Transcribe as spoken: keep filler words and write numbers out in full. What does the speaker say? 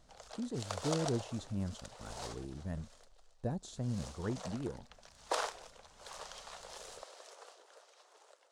She's as good as she's handsome, I believe, and that's saying a great deal.